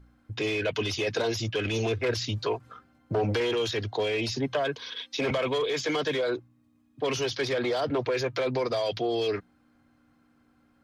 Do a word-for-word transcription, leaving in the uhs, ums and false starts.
de la Policía de Tránsito, el mismo Ejército, bomberos, el C O E distrital. Sin embargo, este material, por su especialidad, no puede ser transbordado por